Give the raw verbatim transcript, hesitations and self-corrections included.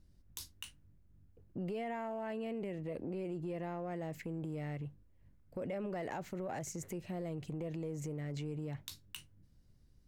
Gerawa nyanderde geɗi Gerawa wala findi yari ko ɗemgal Afro Acoustic Highlands nder lesdi Nigeria.